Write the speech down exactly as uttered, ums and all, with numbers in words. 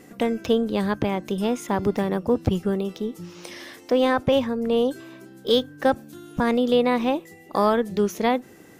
Important thing यहाँ पे आती है साबूदाना को भिगोने की। तो यहाँ पे हमने एक कप पानी लेना है और दूसरा